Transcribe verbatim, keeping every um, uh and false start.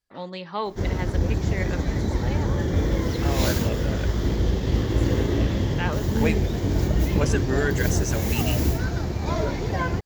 only hope, and it has a picture of Princess Leia. Oh, I love that. So, that was Wait, what's the brewer dress as a weenie?